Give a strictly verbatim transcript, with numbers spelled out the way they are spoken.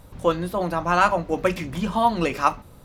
ขนส่งสัมภาระของผมไปถึงที่ห้องเลยครับ